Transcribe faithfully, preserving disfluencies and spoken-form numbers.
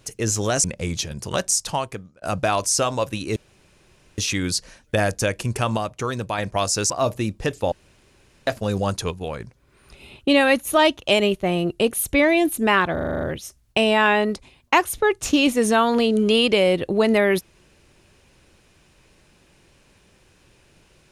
is less an agent. Let's talk about some of the issues that uh, can come up during the buying process of the pitfall. Definitely want to avoid. You know, it's like anything. Experience matters, and expertise is only needed when there's